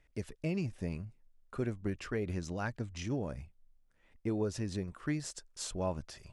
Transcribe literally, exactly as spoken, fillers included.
If anything could have betrayed his lack of joy, it was his increased suavity.